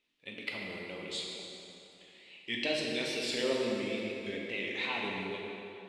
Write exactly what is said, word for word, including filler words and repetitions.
and become more noticeable. It doesn't necessarily mean that they had a new